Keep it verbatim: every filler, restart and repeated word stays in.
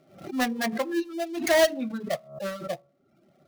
มันมันก็ไม่ไม่ไม่ใกล้มีมือแบบเออแบบ